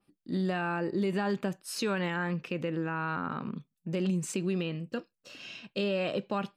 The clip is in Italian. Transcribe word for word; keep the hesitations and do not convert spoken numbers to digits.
la, l'esaltazione anche della, dell'inseguimento e, e porta